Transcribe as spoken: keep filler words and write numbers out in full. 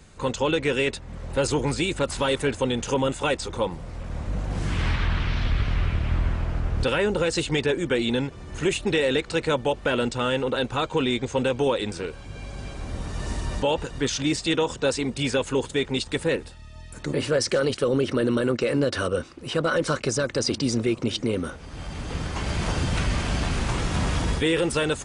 Kontrolle gerät, versuchen sie verzweifelt von den Trümmern freizukommen. dreiunddreißig Meter über ihnen flüchten der Elektriker Bob Ballantine und ein paar Kollegen von der Bohrinsel. Bob beschließt jedoch, dass ihm dieser Fluchtweg nicht gefällt. Ich weiß gar nicht, warum ich meine Meinung geändert habe. Ich habe einfach gesagt, dass ich diesen Weg nicht nehme. Während seine